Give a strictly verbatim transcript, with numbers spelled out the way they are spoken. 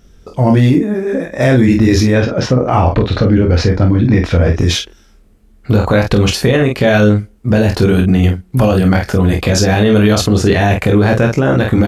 ami előidézi ezt az állapotot, amiről beszéltem, hogy névfelejtés. De akkor ettől most félni kell, beletörődni, valahogyan megtanulni kezelni, mert ugye azt mondod, hogy elkerülhetetlen, nekünk